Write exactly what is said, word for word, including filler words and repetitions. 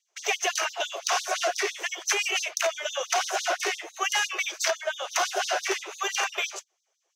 छोड़ो, गुलामी छोड़ो, गुलामी